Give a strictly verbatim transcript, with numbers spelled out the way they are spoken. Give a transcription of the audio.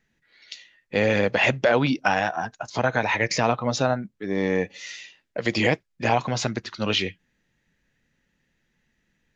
أه بحب قوي أ- أ- اتفرج على حاجات ليها علاقه مثلا ب- فيديوهات ليها علاقه مثلا بالتكنولوجيا.